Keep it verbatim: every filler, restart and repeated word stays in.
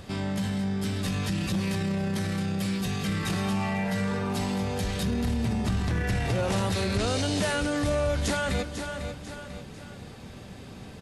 Well, I'm running down the road trying to